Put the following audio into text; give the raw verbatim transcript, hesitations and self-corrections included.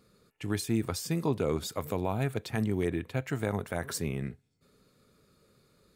to receive a single dose of the live attenuated tetravalent vaccine